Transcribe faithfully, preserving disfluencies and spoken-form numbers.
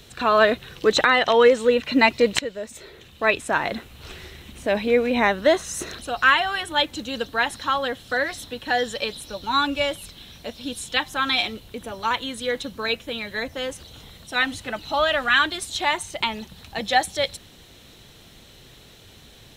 collar, which I always leave connected to this right side. So here we have this. So I always like to do the breast collar first because it's the longest. If he steps on it, and it's a lot easier to break than your girth is. So I'm just gonna pull it around his chest and adjust it